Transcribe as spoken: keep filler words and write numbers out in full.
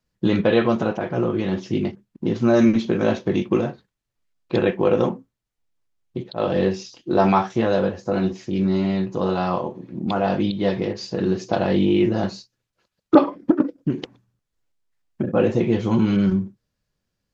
El Imperio Contraataca lo vi en el cine y es una de mis primeras películas que recuerdo. Y claro, es la magia de haber estado en el cine, toda la maravilla que es el estar ahí, las... Me parece que es un,